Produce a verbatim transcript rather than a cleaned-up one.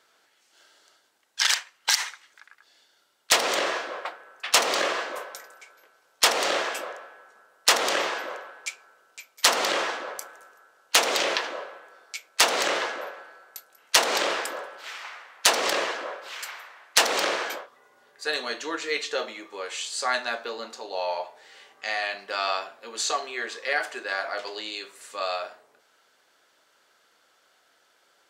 So anyway, George H W Bush signed that bill into law, and uh, it was some years after that, I believe, uh,